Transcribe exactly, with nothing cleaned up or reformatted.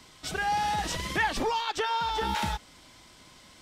Três, explode!